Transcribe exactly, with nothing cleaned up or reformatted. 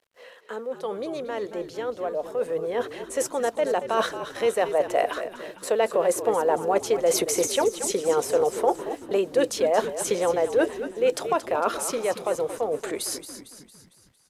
Un montant minimal des biens doit leur revenir, c'est ce qu'on appelle la part réservataire. Cela correspond à la moitié de la succession, s'il y a un seul enfant, les deux tiers, s'il y en a deux, les trois quarts, s'il y a trois enfants ou plus.